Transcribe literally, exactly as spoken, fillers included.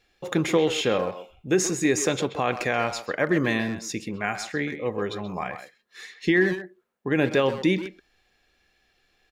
Self-Control Show. This is the essential podcast for every man seeking mastery over his own life. Here, we're going to delve deep